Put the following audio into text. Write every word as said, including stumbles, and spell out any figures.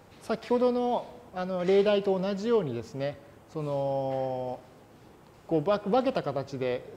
先ほどのあの例題と同じようにですね、そのこう分けた形で